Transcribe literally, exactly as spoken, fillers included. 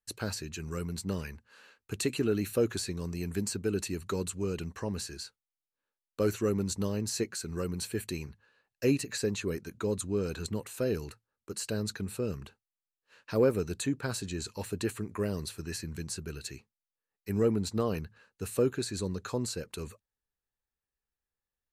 This passage in Romans nine, particularly focusing on the invincibility of God's word and promises. Both Romans nine six and Romans fifteen eight accentuate that God's word has not failed, but stands confirmed. However, the two passages offer different grounds for this invincibility. In Romans nine, the focus is on the concept of